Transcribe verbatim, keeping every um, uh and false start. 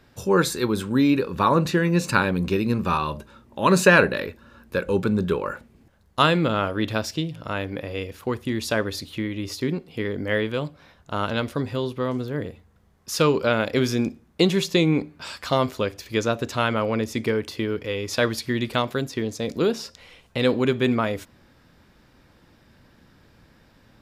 Of course, it was Reed volunteering his time and getting involved on a Saturday that opened the door. I'm uh, Reed Husky. I'm a fourth-year cybersecurity student here at Maryville, uh, and I'm from Hillsboro, Missouri. So uh, it was an interesting conflict because at the time I wanted to go to a cybersecurity conference here in Saint Louis, and it would have been my